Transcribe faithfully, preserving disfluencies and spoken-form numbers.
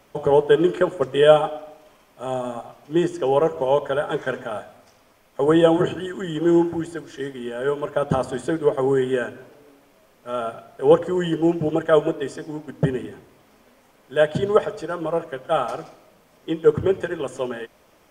kaloo ninkan fadhiya miiska wararka oo kale ankarka hawayaan wixii u yimi uu buu isagu sheegayaayo marka taas isagu waxa weeyaan warkii u yimi uu marka ummadda isagu u gudbinaya laakiin waxa jira mararka qaar in documentary la sameeyo